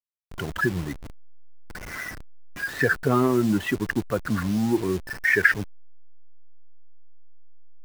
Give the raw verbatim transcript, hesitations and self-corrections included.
d'entrer dans les groupes. Certains ne s'y retrouvent pas toujours, euh, cherchant